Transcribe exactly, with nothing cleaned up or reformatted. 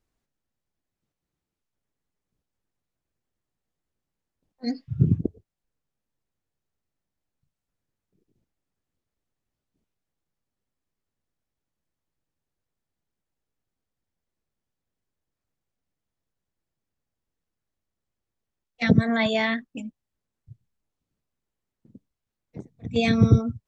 Hmm. Nyaman lah ya. Seperti yang